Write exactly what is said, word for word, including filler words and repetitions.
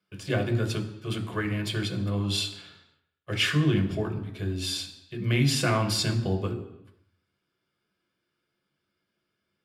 it's, yeah, I think that's a, those are great answers, and those are truly important, because it may sound simple, but